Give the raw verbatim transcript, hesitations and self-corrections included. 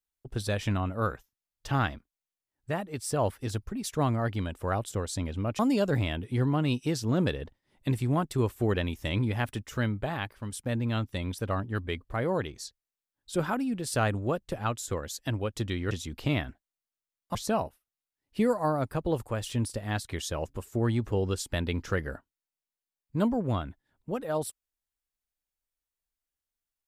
possession on Earth, time. That itself is a pretty strong argument for outsourcing as much. On the other hand, your money is limited, and if you want to afford anything, you have to trim back from spending on things that aren't your big priorities. So how do you decide what to outsource and what to do yourself as you can? Yourself. Here are a couple of questions to ask yourself before you pull the spending trigger. Number one, what else